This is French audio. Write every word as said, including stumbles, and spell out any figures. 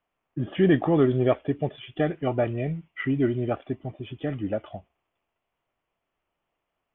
Il suit les cours de l'université pontificale urbanienne puis de l'université pontificale du Latran.